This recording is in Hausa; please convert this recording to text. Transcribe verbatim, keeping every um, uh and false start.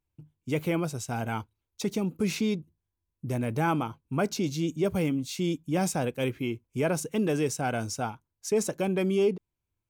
ya kai masa sara. Cikin fushi da nadama, maciji ya fahimci ya sari ƙarfe, ya rasa inda zai sa ransa, sai sakandami ya yi